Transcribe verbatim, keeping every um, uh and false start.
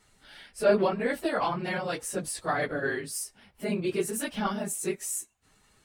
So I wonder if they're on their like subscribers thing because his account has six